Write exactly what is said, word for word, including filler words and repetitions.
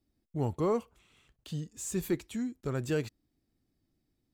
ou encore qui s'effectue dans la direction